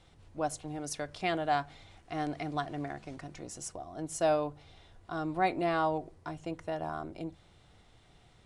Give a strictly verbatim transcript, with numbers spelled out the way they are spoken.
Western Hemisphere, Canada, and, and Latin American countries as well. And so um, right now, I think that um, in